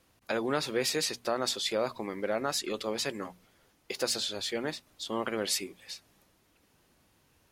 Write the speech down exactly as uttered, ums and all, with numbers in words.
Algunas veces están asociadas con membranas y otras veces no; estas asociaciones son reversibles.